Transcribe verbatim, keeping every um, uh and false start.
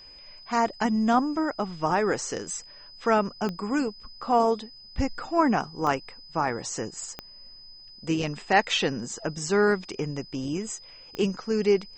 had a number of viruses from a group called picorna-like viruses. The infections observed in the bees included